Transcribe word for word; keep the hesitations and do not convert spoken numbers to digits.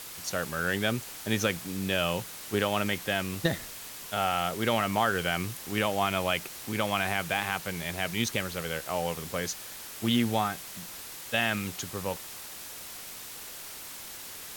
and start murdering them. And he's like, no, we don't want to make them, uh, we don't want to martyr them. We don't want to like, we don't want to have that happen and have news cameras over there all over the place. We want them to provoke